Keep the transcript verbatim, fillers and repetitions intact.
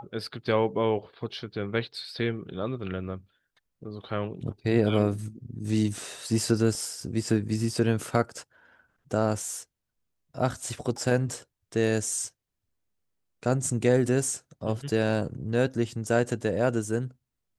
Es gibt ja auch, auch Fortschritte im Rechtssystem in anderen Ländern. Also kein, Okay, aber wie siehst du das, wie, so- wie siehst du den Fakt, dass achtzig Prozent des ganzen Geldes auf mhm. der nördlichen Seite der Erde sind